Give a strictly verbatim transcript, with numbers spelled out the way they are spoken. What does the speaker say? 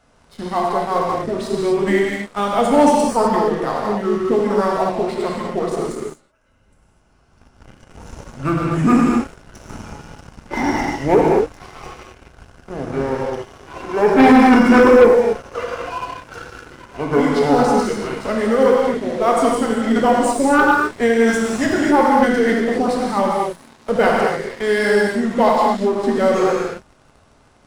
to have to have enforceability, um, as well as a cardio workout when you're going around on horse jumping courses. What? Each horse is different. I mean, there are people, that's what's going to be about the sport, is you can be having a good day, but the horse can have a bad day, and you've got to work together